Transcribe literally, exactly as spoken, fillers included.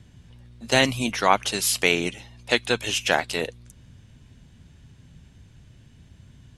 Then he dropped his spade, picked up his jacket.